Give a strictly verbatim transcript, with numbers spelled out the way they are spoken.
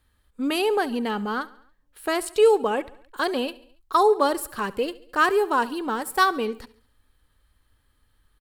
મે મહિનામાં ફેસ્ટ્યુબર્ટ અને ઔબર્સ ખાતે કાર્યવાહીમાં સામેલ થ